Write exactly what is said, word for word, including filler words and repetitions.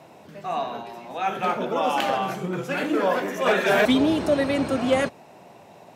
Oh, guarda qua. Finito l'evento di Apple.